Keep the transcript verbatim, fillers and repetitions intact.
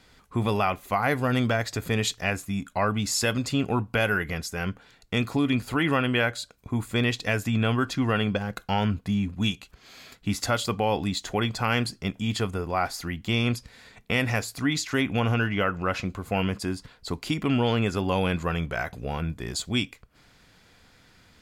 who've allowed five running backs to finish as the R B seventeen or better against them, including three running backs who finished as the number two running back on the week. He's touched the ball at least twenty times in each of the last three games and has three straight hundred-yard rushing performances, so keep him rolling as a low-end running back one this week.